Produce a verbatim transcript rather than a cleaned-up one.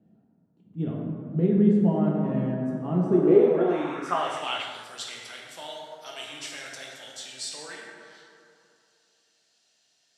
you know, made Respawn and honestly made really solid splash with the first game, Titanfall. I'm a huge fan of Titanfall two's story.